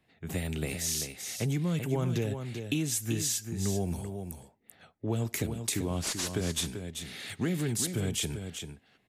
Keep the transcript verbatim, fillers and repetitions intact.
than less. And you might and wonder, you might wonder, is this, is this normal? normal? Welcome, Welcome to Ask Spurgeon. Spurgeon. Reverend Spurgeon, Spurgeon